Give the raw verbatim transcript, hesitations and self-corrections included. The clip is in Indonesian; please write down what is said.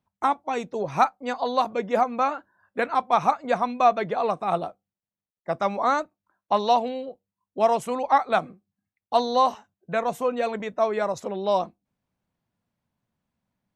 apa itu haknya Allah bagi hamba dan apa haknya hamba bagi Allah Ta'ala. Kata Mu'adz, Allahu wa Rasuluhu a'lam. Allah dan Rasul yang lebih tahu ya Rasulullah.